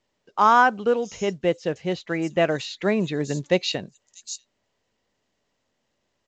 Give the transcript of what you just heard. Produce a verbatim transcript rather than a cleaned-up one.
odd little tidbits of history that are strangers in fiction.